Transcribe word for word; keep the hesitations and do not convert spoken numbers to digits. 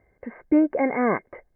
to speak and act